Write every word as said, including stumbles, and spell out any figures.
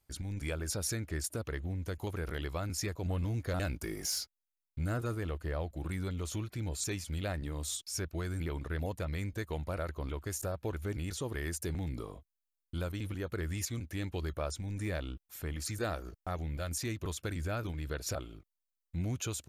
mundiales hacen que esta pregunta cobre relevancia como nunca antes. Nada de lo que ha ocurrido en los últimos seis mil años se puede ni aun remotamente comparar con lo que está por venir sobre este mundo. La Biblia predice un tiempo de paz mundial, felicidad, abundancia y prosperidad universal. Muchos